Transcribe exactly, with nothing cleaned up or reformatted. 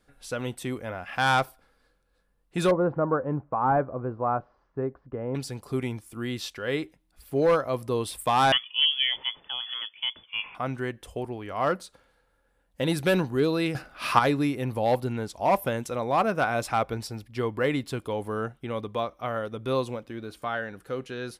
seventy-two and a half. He's over this number in five of his last six games, including three straight. Four of those five hundred total yards. And he's been really highly involved in this offense, and a lot of that has happened since Joe Brady took over. You know, the Buck or the Bills went through this firing of coaches.